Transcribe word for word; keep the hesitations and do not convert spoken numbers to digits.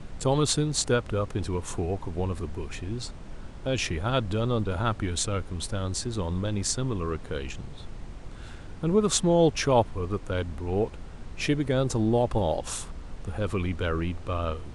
Thomasin stepped up into a fork of one of the bushes, as she had done under happier circumstances on many similar occasions, and with a small chopper that they'd brought, she began to lop off the heavily buried boughs.